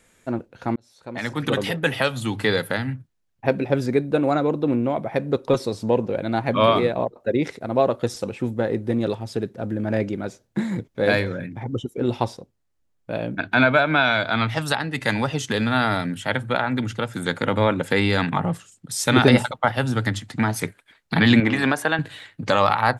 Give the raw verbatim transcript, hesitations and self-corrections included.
انا خمس خمس يعني ست كنت درجات بتحب الحفظ وكده، فاهم؟ بحب الحفظ جدا، وانا برضو من نوع بحب القصص برضو. يعني انا احب ايه اه. اقرا تاريخ، انا بقرا قصه بشوف بقى ايه الدنيا اللي حصلت قبل ما انا اجي مثلا. فاهم؟ ايوه ايوه. بحب اشوف ايه اللي حصل. فاهم؟ انا بقى ما انا الحفظ عندي كان وحش، لان انا مش عارف بقى عندي مشكله في الذاكره بقى ولا فيا، ما اعرفش، بس انا اي بتنسى. حاجه فيها حفظ ما كانش بتيجي معايا سكه. يعني الانجليزي مثلا، انت لو قعدت